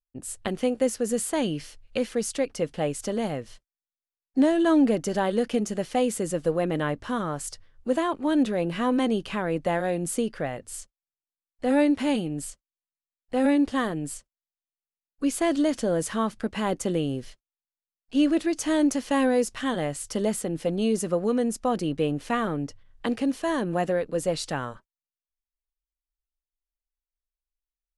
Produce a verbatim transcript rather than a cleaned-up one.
and think this was a safe, if restrictive place to live. No longer did I look into the faces of the women I passed, without wondering how many carried their own secrets, their own pains, their own plans. We said little as half prepared to leave. He would return to Pharaoh's palace to listen for news of a woman's body being found, and confirm whether it was Ishtar.